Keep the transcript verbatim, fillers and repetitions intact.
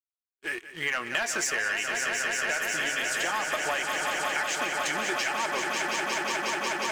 you know, necessary. That's the union's job, but like, actually do the job of